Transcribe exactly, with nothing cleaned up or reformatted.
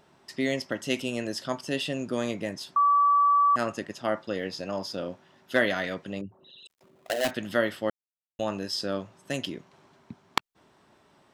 experience partaking in this competition, going against talented guitar players, and also very eye-opening. I have been very fortunate to win this, so thank you.